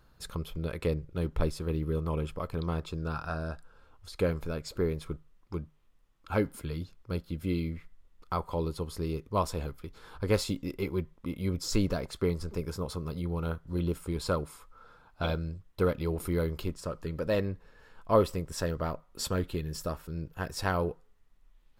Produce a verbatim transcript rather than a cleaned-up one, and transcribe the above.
this comes from, again, no place of any real knowledge, but I can imagine that uh, obviously going for that experience would, would hopefully make you view alcohol as obviously, well, I'll say hopefully, I guess you, it would, you would see that experience and think that's not something that you want to relive for yourself um, directly or for your own kids type thing. But then I always think the same about smoking and stuff, and that's how